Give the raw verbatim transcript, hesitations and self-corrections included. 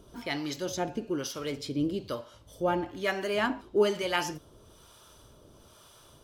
Mis dos artículos sobre el chiringuito Juan y Andrea o el de las